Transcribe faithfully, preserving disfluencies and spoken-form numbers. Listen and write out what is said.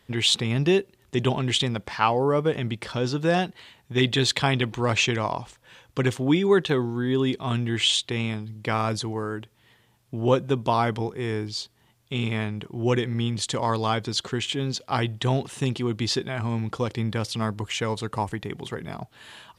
understand it. They don't understand the power of it. And because of that, they just kind of brush it off. But if we were to really understand God's word, what the Bible is, and what it means to our lives as Christians, I don't think it would be sitting at home collecting dust on our bookshelves or coffee tables right now.